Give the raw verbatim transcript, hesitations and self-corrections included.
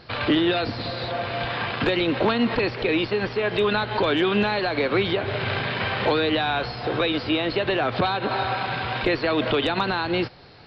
Los delincuentes que dicen ser de una columna de la guerrilla o de las reincidencias de la FARC, que se autollaman a ANIS,